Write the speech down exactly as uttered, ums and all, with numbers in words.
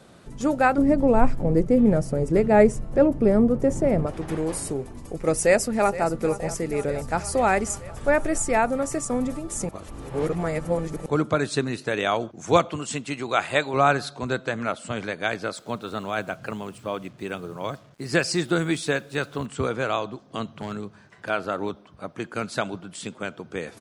Julgado regular com determinações legais pelo Pleno do T C E Mato Grosso. O processo relatado pelo conselheiro Alencar Soares foi apreciado na sessão de vinte e cinco. Colho o parecer ministerial, voto no sentido de julgar regulares com determinações legais as contas anuais da Câmara Municipal de Ipiranga do Norte. Exercício dois mil e sete, gestão do senhor Everaldo Antônio Casaroto, aplicando-se a multa de cinquenta U P F.